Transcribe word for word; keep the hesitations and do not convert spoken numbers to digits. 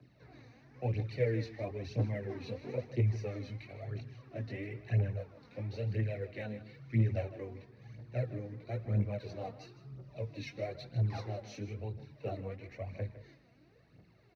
Motor carries probably somewhere there's a fifteen thousand cars a day, and then it comes into that organic via that road. That road, that roundabout is not up to scratch and is not suitable for that amount of traffic.